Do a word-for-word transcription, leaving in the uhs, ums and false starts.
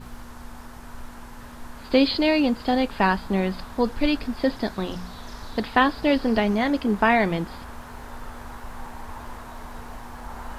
Stationary and static fasteners hold pretty consistently, but fasteners in dynamic environments